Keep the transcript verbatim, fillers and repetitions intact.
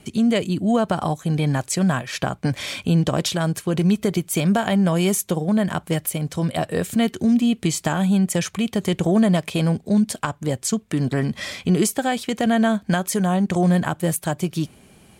in der E U, aber auch in den Nationalstaaten. In Deutschland wurde Mitte Dezember ein neues Drohnenabwehrzentrum eröffnet, um die bis dahin zersplitterte Drohnenerkennung und Abwehr zu bündeln. In Österreich wird an einer nationalen Drohnenabwehrstrategie